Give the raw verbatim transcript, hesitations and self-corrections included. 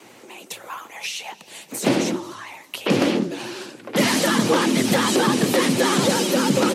made through ownership and social hierarchy. There's no one to stop us.